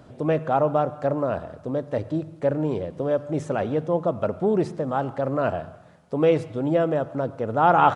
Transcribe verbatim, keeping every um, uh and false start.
तुम्हें कारोबार करना है, तुम्हें तहकीक करनी है, तुम्हें अपनी सलाहियतों का भरपूर इस्तेमाल करना है, तुम्हें इस दुनिया में अपना किरदार